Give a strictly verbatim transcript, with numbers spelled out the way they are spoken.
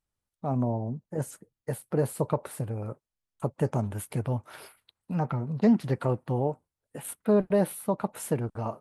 あの、エス、エスプレッソカプセル買ってたんですけど、なんか現地で買うと、エスプレッソカプセルが